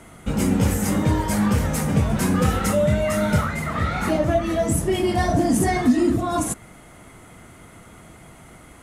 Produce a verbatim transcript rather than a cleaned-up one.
Get ready, let's speed it up and send you fast.